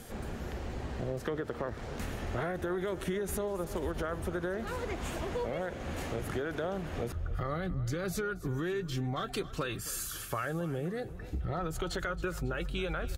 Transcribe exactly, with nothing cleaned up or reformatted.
Well, let's go get the car. All right, there we go. Kia Soul. That's what we're driving for the day. Oh, that's so cool. All right, let's get it done. Let's... All right, Desert Ridge Marketplace. Finally made it. All right, let's go check out this Nike and Ice.